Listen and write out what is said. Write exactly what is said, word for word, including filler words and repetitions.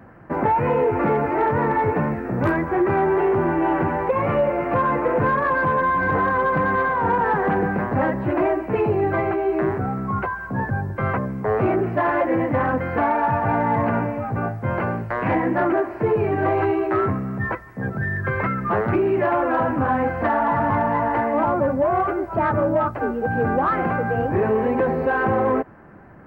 Jabberwocky if you want to be. Building a sound.